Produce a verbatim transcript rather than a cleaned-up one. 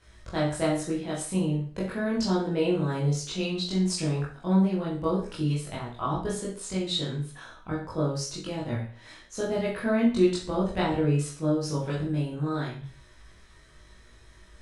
As we have seen, the current on the main line is changed in strength only when both keys at opposite stations are close together, so that a current due to both batteries flows over the main line.